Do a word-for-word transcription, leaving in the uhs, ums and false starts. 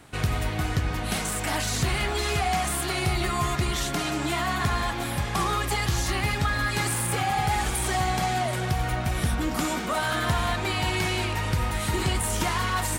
Скажи мне, если любишь меня, удержи мое сердце губами, ведь я